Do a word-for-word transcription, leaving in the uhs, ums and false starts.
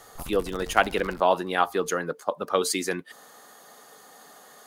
outfield. You know, they tried to get him involved in the outfield during the the postseason.